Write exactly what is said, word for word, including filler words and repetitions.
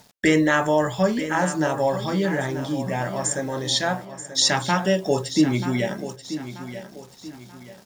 به نوارهایی از نوارهای رنگی در آسمان شب شفق قطبی میگویند.